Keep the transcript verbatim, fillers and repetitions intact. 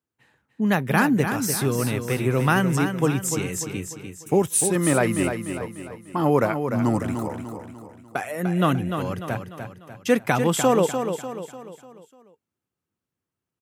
Una grande, Una grande passione, passione per i romanzi, romanzi polizieschi. Forse, Forse me l'hai detto, detto, ma ora, ora non ricordo. Beh, non importa. Cercavo, Cercavo solo... solo, solo, solo, solo.